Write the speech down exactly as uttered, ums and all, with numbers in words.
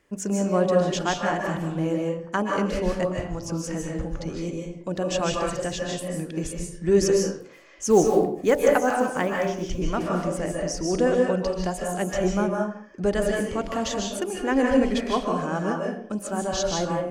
funktionieren wollte, dann schreibt mir einfach eine Mail an info at promotionsheldin punkt de und dann schaue ich, dass ich das schnellstmöglichst löse. So, jetzt aber zum eigentlichen Thema von dieser Episode und das ist ein Thema, über das ich im Podcast schon ziemlich lange nicht mehr gesprochen habe, und zwar das Schreiben.